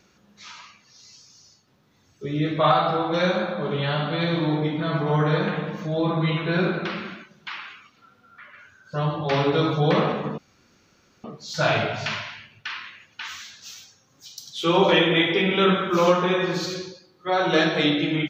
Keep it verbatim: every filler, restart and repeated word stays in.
तो ये पाथ हो गया और यहाँ पे वो कितना ब्रॉड है, four metre from all the four sides. So a rectangular plot is का लेंथ eighty मीटर